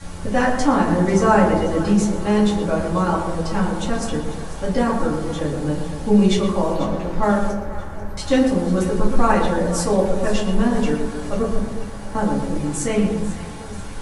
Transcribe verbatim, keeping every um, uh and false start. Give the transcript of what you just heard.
At that time there resided in a decent mansion about a mile from the town of Chester a dapper little gentleman, whom we shall call Doctor Parker. This gentleman was the proprietor and sole professional manager of a... I don't think insane.